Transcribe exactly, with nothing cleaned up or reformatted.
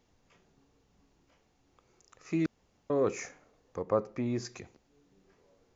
фильм ночь по подписке